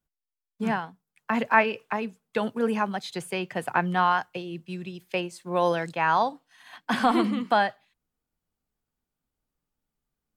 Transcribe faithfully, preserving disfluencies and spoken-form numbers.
Yeah. I, I, I don't really have much to say because I'm not a beauty face roller gal. Um, but